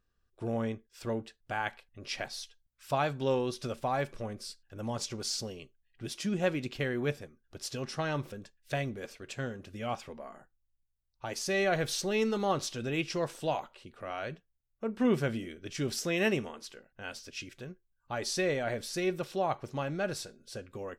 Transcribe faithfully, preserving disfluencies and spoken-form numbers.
groin, throat, back, and chest. Five blows to the five points, and the monster was slain. It was too heavy to carry with him, but still triumphant, Fangbith returned to the Othrobar. "I say I have slain the monster that ate your flock," he cried. "What proof have you that you have slain any monster?" asked the chieftain. "I say I have saved the flock with my medicine," said Goric